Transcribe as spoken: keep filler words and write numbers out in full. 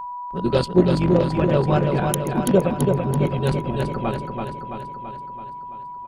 Petugas pun mengimbau kepada warga untuk dapat menghubungi dinas-dinas kepala kepala kepala kepala kepala